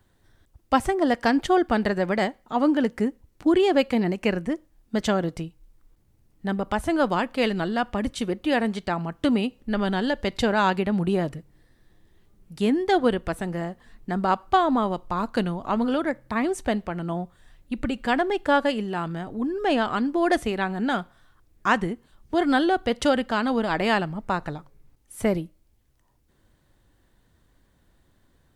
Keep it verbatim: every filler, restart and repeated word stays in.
பசங்களை கண்ட்ரோல் பண்ணுறதை விட அவங்களுக்கு புரிய வைக்க நினைக்கிறது மெச்சாரிட்டி. நம்ம பசங்க வாழ்க்கையில் நல்லா படித்து வெற்றி அடைஞ்சிட்டா மட்டுமே நம்ம நல்ல பெற்றோராக ஆகிட முடியாது. எந்த ஒரு பசங்க நம்ம அப்பா அம்மாவை பார்க்கணும், அவங்களோட டைம் ஸ்பெண்ட் பண்ணணும், இப்படி கடமைக்காக இல்லாமல் உண்மையாக அன்போடு செய்கிறாங்கன்னா அது ஒரு நல்ல பெற்றோருக்கான ஒரு அடையாளமாக பார்க்கலாம். சரி,